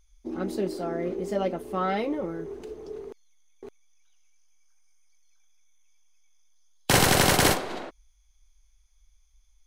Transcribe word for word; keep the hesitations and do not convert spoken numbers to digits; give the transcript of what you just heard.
I'm so sorry. Is it like a fine, or?